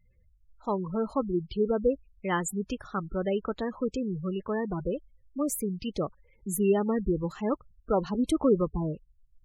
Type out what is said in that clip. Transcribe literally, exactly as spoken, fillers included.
সংঘৰ্ষ বৃদ্ধিৰ বাবে ৰাজনীতিক সাম্প্ৰদায়িকতাৰ সৈতে মিহলি কৰাৰ বাবে মই চিন্তিত যিয়ে আমাৰ ব্যৱসায়ক প্ৰভাৱিত কৰিব পাৰে।